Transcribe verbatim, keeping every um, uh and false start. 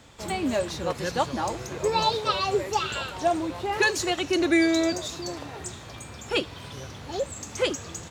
Twee neuzen, wat is dat nou? Twee neuzen. Dan moet je... Kunstwerk in de buurt. Hé. Hey. Hey.